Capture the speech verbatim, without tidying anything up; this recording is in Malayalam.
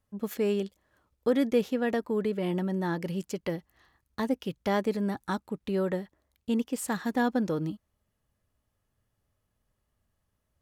ബുഫേയിൽ ഒരു ദഹി വട കൂടി വേണമെന്നാഗ്രഹിച്ചിട്ട് അത് കിട്ടാതിരുന്ന ആ കുട്ടിയോട് എനിക്ക് സഹതാപം തോന്നി.